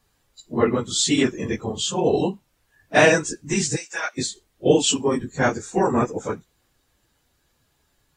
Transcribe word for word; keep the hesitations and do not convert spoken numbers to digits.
We're going to see it in the console. And this data is also going to have the format of a